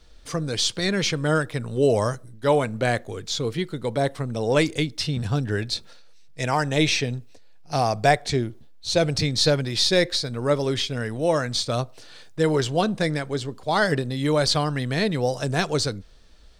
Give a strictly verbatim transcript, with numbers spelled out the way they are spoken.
From the Spanish-American War, going backwards. So if you could go back from the late eighteen hundreds in our nation uh, back to seventeen seventy-six and the Revolutionary War and stuff, there was one thing that was required in the U S Army manual, and that was a